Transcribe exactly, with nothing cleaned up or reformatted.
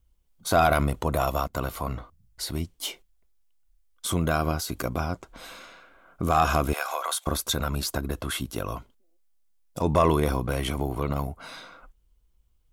Sára mi podává telefon. Sviť. Sundává si kabát, váhavě ho rozprostře na místa, kde tuší tělo. Obaluje ho béžovou vlnou.